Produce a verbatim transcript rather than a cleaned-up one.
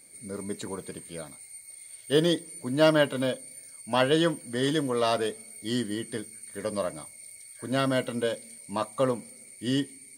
നിർമ്മിച്ചു കൊടുത്തിരിക്കുകയാണ്. ഇനി കുഞ്ഞാമേട്ടന് മഴയും വെയിലും കൊള്ളാതെ ഈ വീട്ടിൽ കിടന്നുറങ്ങാം. കുഞ്ഞാമേട്ടൻ്റെ മക്കളും ഈ